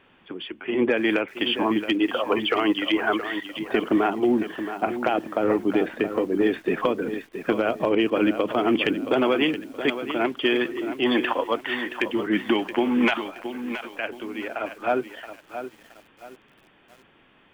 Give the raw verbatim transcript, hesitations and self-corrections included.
به این دلیل است که شما می‌بینید آقای جهانگیری هم طبق معمول از قبل قرار بوده استعفا بده استعفا داده و آقای قالیباف هم همچنین. بنابراین فکر می‌کنم که این انتخابات به دوره دوم نه در دوره اول